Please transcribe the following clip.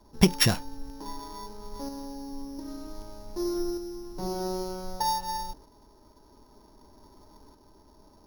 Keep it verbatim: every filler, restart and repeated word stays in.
Picture.